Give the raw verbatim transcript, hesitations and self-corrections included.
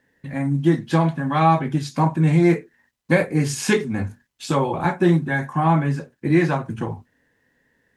and you get jumped and robbed and get stumped in the head, that is sickening. So I think that crime is it is out of control.